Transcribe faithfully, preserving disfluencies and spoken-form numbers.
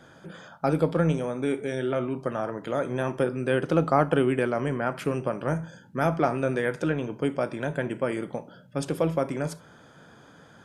அதுக்கப்புறம் நீங்கள் வந்து எல்லாம் லூட் பண்ண ஆரம்பிக்கலாம். நான் இப்போ இந்த இடத்துல காட்டுற வீடு எல்லாமே மேப் ஷோன் பண்ணுறேன். மேப்பில் அந்தந்த இடத்துல நீங்கள் போய் பார்த்தீங்கன்னா கண்டிப்பாக இருக்கும். ஃபர்ஸ்ட் ஆஃப் ஆல் பார்த்தீங்கன்னா